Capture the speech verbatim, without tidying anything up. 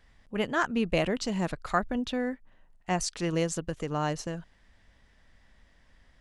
"Would it not be better to have a carpenter?" asked Elizabeth Eliza.